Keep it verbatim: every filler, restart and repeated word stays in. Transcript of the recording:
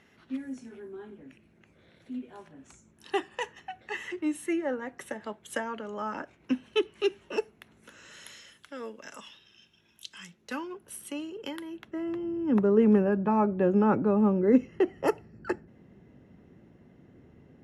Here is your reminder. Feed Elvis. You see, Alexa helps out a lot. Oh well. I don't see anything. And believe me, that dog does not go hungry.